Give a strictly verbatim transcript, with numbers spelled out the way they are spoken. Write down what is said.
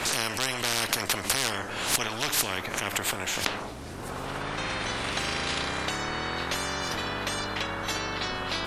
and bring back and compare what it looks like after finishing.